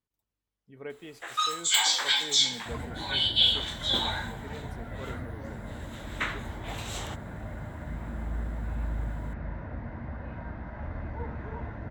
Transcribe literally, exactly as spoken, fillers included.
Европейский Союз по-прежнему готов к конференции по разоружению.